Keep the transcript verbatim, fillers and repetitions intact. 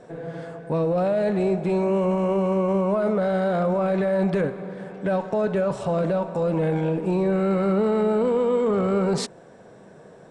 ووالد وما ولد لقد خلقنا الإنسان